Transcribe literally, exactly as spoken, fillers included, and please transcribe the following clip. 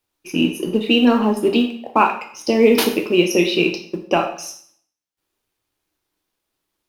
The female has the deep quack stereotypically associated with ducks.